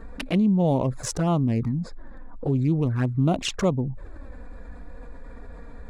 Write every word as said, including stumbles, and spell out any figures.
any more of the Star Maidens, or you will have much trouble."